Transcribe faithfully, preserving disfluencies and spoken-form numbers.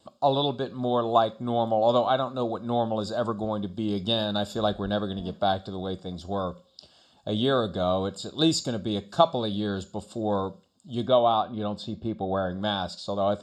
a little bit more like normal, although I don't know what normal is ever going to be again. I feel like we're never going to get back to the way things were a year ago. It's at least going to be a couple of years before you go out and you don't see people wearing masks, although I